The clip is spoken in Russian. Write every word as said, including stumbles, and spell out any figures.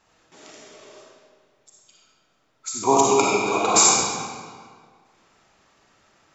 Сборник анекдотов.